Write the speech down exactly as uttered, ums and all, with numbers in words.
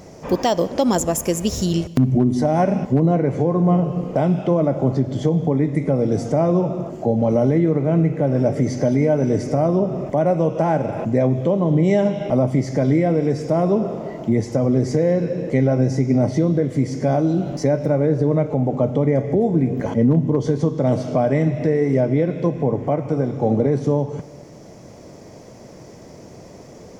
Diputado Tomás Vázquez Vigil. Impulsar una reforma tanto a la Constitución Política del Estado como a la Ley Orgánica de la Fiscalía del Estado para dotar de autonomía a la Fiscalía del Estado y establecer que la designación del fiscal sea a través de una convocatoria pública en un proceso transparente y abierto por parte del Congreso.